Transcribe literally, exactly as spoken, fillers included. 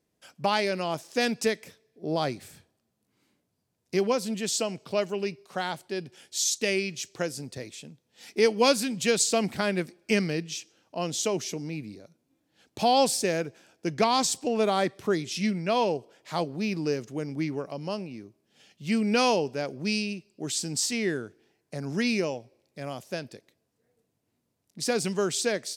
by an authentic life. It wasn't just some cleverly crafted stage presentation. It wasn't just some kind of image on social media. Paul said, the gospel that I preach, you know how we lived when we were among you. You know that we were sincere and real and authentic. He says in verse six,